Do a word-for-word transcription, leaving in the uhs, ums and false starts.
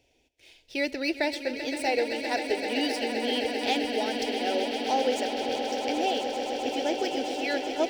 Here at the Refresh from the Insider, we have the news you need and want to know, always up to date. And hey, if you like what you hear, help